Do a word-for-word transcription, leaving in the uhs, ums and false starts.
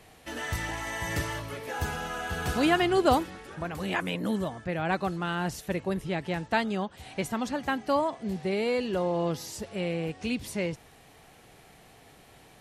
Muy a menudo, bueno, muy a menudo, pero ahora con más frecuencia que antaño, estamos al tanto de los eh, eclipses